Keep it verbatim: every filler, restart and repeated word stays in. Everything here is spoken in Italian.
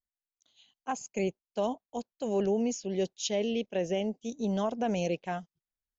Ha scritto otto volumi sugli uccelli presenti in Nord America.